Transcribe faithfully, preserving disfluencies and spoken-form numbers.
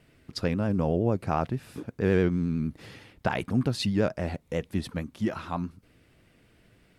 træner i Norge og Cardiff. Øhm, der er ikke nogen, der siger, at, at hvis man giver ham